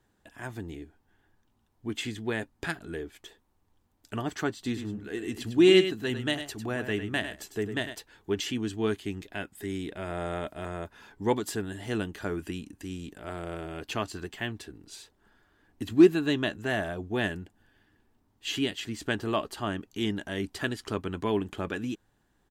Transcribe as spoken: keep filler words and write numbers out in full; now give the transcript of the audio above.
Avenue, which is where Pat lived. And I've tried to do some... It's, it's weird, weird that they, they met where they, they met. met. They, they met, met when she was working at the uh, uh, Robertson and Hill and Co., the, the uh, Chartered Accountants. It's weird that they met there when she actually spent a lot of time in a tennis club and a bowling club at the